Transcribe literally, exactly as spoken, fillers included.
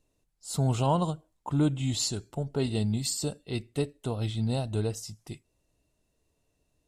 Son gendre, Claudius Pompeianus, était originaire de la cité.